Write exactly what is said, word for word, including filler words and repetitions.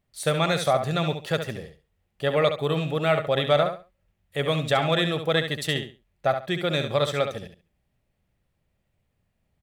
ସେମାନେ ସ୍ୱାଧୀନ ମୁଖ୍ୟ ଥିଲେ, କେବଳ କୁରୁମ୍ବୁନାଡ ପରିବାର ଏବଂ ଜାମୋରିନ୍ ଉପରେ କିଛି ତାତ୍ତ୍ୱିକ ନିର୍ଭରଶୀଳ ଥିଲେ ।